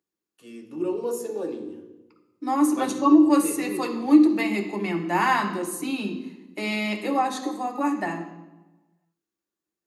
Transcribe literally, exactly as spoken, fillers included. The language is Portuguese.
que dura uma semaninha. Nossa, mas Mas como você foi terrível. muito bem recomendado, assim, é, eu acho que eu vou aguardar.